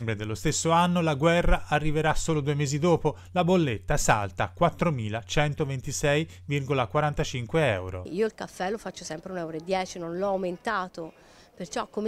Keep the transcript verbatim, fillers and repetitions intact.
dello stesso anno la guerra arriverà solo due mesi dopo, la bolletta salta a quattromilacentoventisei virgola quarantacinque euro. Io il caffè lo faccio sempre un euro e dieci, non l'ho aumentato, perciò come